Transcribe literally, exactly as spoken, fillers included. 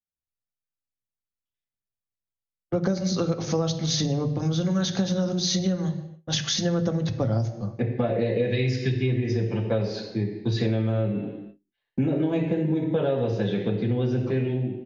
Por acaso uh, falaste do cinema, pá, mas eu não acho que haja nada no cinema. Acho que o cinema está muito parado, pá. Epá, é- era isso que eu tinha a dizer, por acaso, que o cinema não, não é que ande muito parado, ou seja, continuas a ter o,